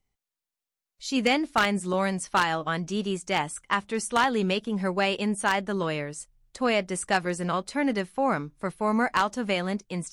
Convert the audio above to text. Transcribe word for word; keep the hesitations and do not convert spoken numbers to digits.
She then finds Lauren's file on Dee Dee's desk. After slyly making her way inside the lawyers, Toya discovers an alternative forum for former Altovalent inst-